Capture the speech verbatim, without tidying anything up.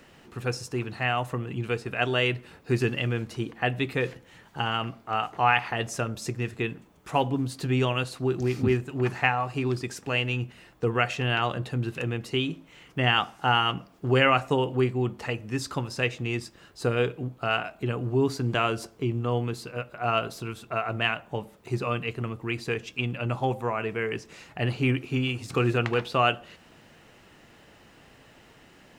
Professor Stephen Howe from the University of Adelaide, who's an M M T advocate. Um, uh, I had some significant problems, to be honest, with, with with how he was explaining the rationale in terms of M M T. Now, um, where I thought we would take this conversation is, so, uh, you know, Wilson does enormous uh, uh, sort of uh, amount of his own economic research in, in a whole variety of areas. And he, he, he's got his own website.